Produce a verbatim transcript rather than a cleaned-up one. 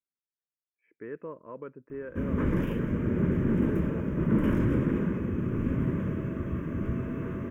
Später arbeitete er als